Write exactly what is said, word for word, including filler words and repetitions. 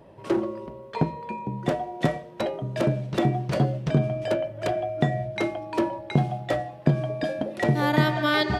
Haraman